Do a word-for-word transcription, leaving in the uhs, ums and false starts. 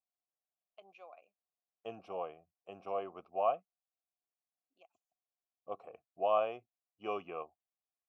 Enjoy. Enjoy. Enjoy with Y? Yes. Okay. Y, yo-yo.